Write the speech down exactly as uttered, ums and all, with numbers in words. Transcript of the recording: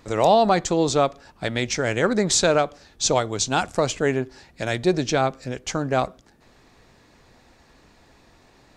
With all my tools up, I made sure I had everything set up so I was not frustrated, and I did the job, and it turned out